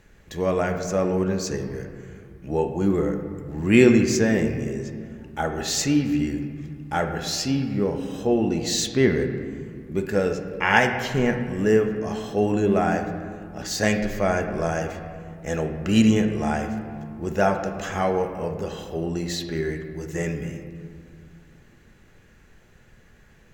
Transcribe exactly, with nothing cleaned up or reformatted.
to our life as our Lord and Savior, what we were really saying is, I receive you, I receive your Holy Spirit, because I can't live a holy life, a sanctified life, an obedient life without the power of the Holy Spirit within me.